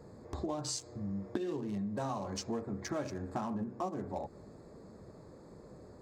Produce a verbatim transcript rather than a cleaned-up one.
plus billion dollars worth of treasure found in other vaults.